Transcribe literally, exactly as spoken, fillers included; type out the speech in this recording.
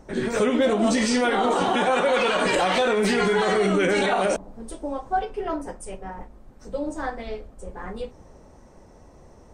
결국에는 움직이지 말고 아까는 움직여도 된다는데. 건축공학 커리큘럼 자체가 부동산을 이제 많이